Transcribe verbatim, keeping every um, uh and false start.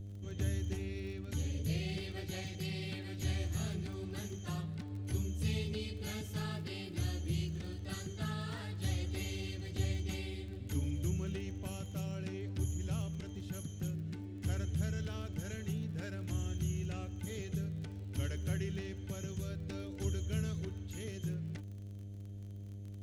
जय देव जय देव जय देव जय हनुमंता तुमचे निप्रसादे नभिकृतांता जय देव जय देव दुमदुमली पाताळे उठिला प्रतिशब्द थरथरला धरणी धर्मानीला खेद कडकडीले पर्वत उडगण उच्छेद